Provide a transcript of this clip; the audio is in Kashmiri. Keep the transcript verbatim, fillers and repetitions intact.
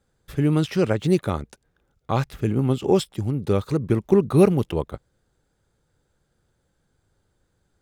فلمہ منٛز چھ رجنی کانت۔ اتھ فلمہ منٛز اوس تہنٛد دٲخلہٕ بالکل غیر متوقع۔